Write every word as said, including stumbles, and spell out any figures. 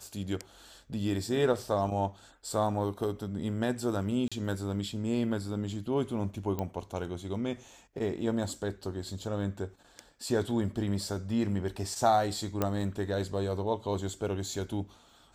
fastidio di ieri sera, stavamo, stavamo co- in mezzo ad amici, in mezzo ad amici miei, in mezzo ad amici tuoi, tu non ti puoi comportare così con me e io mi aspetto che sinceramente sia tu in primis a dirmi perché sai sicuramente che hai sbagliato qualcosa, io spero che sia tu